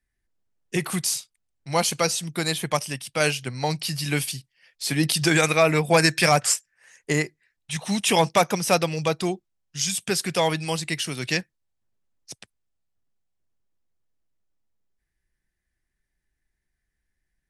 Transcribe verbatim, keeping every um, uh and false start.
Écoute, moi je sais pas si tu me connais, je fais partie de l'équipage de Monkey D. Luffy, celui qui deviendra le roi des pirates. Et du coup, tu rentres pas comme ça dans mon bateau, juste parce que t'as envie de manger quelque chose, ok?